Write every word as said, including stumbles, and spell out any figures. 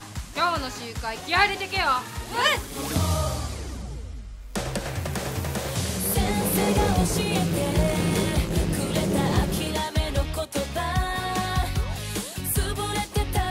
今日の集会気合い入れてけよ。うん。